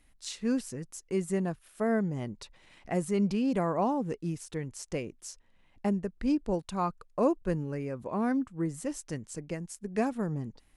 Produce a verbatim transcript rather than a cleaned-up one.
Massachusetts is in a ferment, as indeed are all the eastern states, and the people talk openly of armed resistance against the government.